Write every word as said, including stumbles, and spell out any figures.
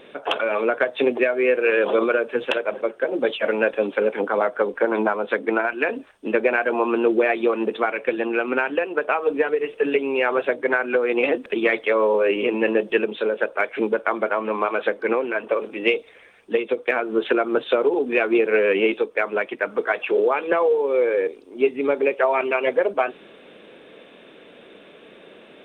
አምላካችን እግዚአብሔር በምሕረትህ ስለጠበቅከን በቸርነትህ ስለተንከባከብከን እናመሰግናለን። እንደገና ደግሞ የምንወያየው እንድትባርክልን እንለምናለን። በጣም እግዚአብሔር ይስጥልኝ፣ አመሰግናለሁ። የኔ እህት ጥያቄው ይህንን እድልም ስለሰጣችሁኝ በጣም በጣም ነው የማመሰግነው። እናንተ ሁል ጊዜ ለኢትዮጵያ ሕዝብ ስለምትሰሩ እግዚአብሔር የኢትዮጵያ አምላክ ይጠብቃችሁ። ዋናው የዚህ መግለጫ ዋና ነገር ባል